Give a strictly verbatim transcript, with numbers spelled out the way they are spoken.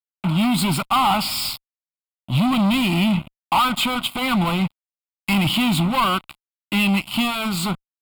uses us, you and me, our church family, in his work, in his